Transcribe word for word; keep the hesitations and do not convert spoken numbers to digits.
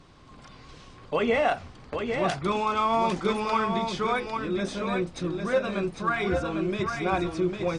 Oh yeah. Oh yeah. What's going on? What's Good morning, Detroit. Good morning, You're listening Detroit. to You're Rhythm and Praise on Mix ninety-two point